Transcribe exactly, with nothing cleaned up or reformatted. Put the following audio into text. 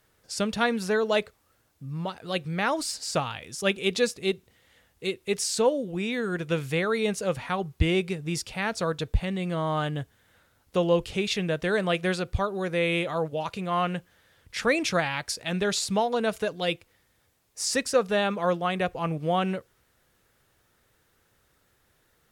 Sometimes they're like, like mouse size. Like it just, it, it, it's so weird. The variance of how big these cats are depending on the location that they're in. Like there's a part where they are walking on train tracks and they're small enough that like six of them are lined up on one